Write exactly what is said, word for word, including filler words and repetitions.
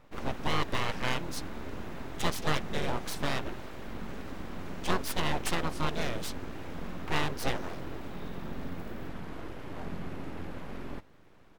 for barbed hands, just like New York's famine. Jon Snow, Channel four News, Ground Zero.